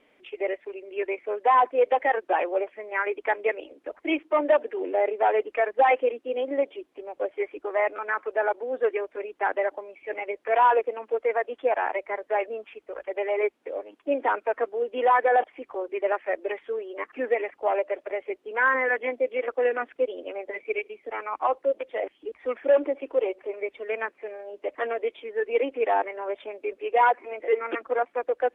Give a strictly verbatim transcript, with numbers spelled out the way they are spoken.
decidere sull'invio dei soldati e da Karzai vuole segnali di cambiamento. Risponde Abdullah, il rivale di Karzai, che ritiene illegittimo qualsiasi governo nato dall'abuso di autorità della commissione elettorale che non poteva dichiarare Karzai vincitore delle elezioni. Intanto a Kabul dilaga la psicosi della febbre suina. Chiuse le scuole per tre settimane, la gente gira con le mascherine mentre si registrano otto decessi. Sul fronte sicurezza invece le Nazioni Unite hanno deciso di ritirare novecento impiegati mentre non è ancora stato